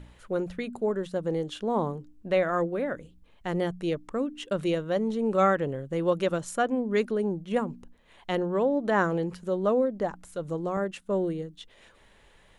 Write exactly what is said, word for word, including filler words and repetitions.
When three-quarters of an inch long, they are wary, and at the approach of the avenging gardener they will give a sudden wriggling jump and roll down into the lower depths of the large foliage.